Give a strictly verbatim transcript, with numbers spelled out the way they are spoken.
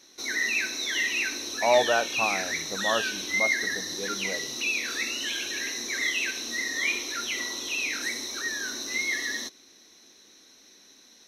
All that time, the Martians must have been getting ready.